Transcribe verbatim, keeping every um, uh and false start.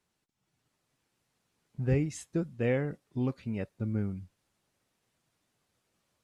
They stood there looking at the moon.